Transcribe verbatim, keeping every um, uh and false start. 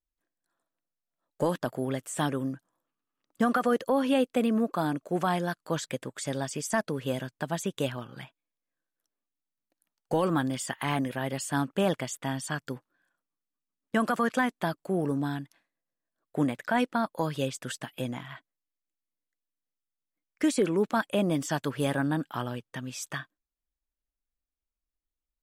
Kohta kuulet sadun, jonka voit ohjeitteni mukaan kuvailla kosketuksellasi satuhierottavasi keholle. Kolmannessa ääniraidassa on pelkästään satu, jonka voit laittaa kuulumaan, kun et kaipaa ohjeistusta enää. Kysy lupa ennen satuhieronnan aloittamista.